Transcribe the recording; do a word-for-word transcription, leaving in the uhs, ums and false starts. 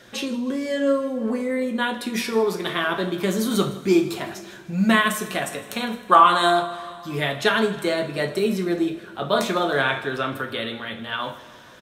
Actually, a little weary, not too sure what was going to happen because this was a big cast, massive cast. Kenneth Branagh, you had Johnny Depp, you got Daisy Ridley, a bunch of other actors I'm forgetting right now.